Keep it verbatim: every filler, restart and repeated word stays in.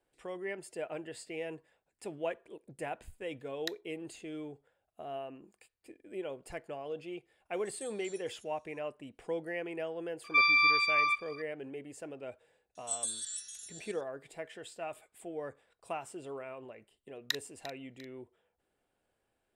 programs to understand to what depth they go into, um, you know, technology. I would assume maybe they're swapping out the programming elements from a computer science program and maybe some of the um, computer architecture stuff for classes around like, you know, this is how you do